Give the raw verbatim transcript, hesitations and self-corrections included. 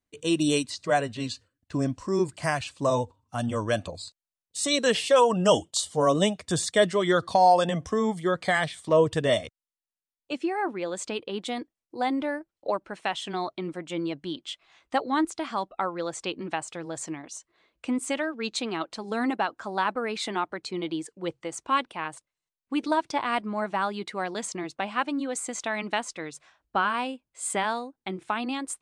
eighty-eight strategies to improve cash flow on your rentals. See the show notes for a link to schedule your call and improve your cash flow today. If you're a real estate agent, lender, or professional in Virginia Beach that wants to help our real estate investor listeners, consider reaching out to learn about collaboration opportunities with this podcast. We'd love to add more value to our listeners by having you assist our investors buy, sell, and finance